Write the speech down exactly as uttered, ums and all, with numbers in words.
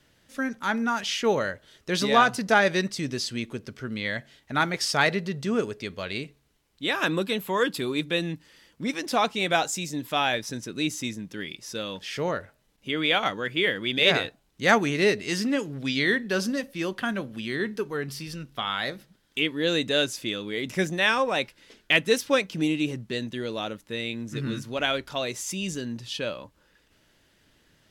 different? I'm not sure. There's a yeah. lot to dive into this week with the premiere, and I'm excited to do it with you, buddy. Yeah, I'm looking forward to it. We've been we've been talking about season five since at least season three. So sure. Here we are. We're here. We made yeah. it. Yeah, we did. Isn't it weird? Doesn't it feel kind of weird that we're in season five? It really does feel weird because now, like, at this point, Community had been through a lot of things. Mm-hmm. It was what I would call a seasoned show.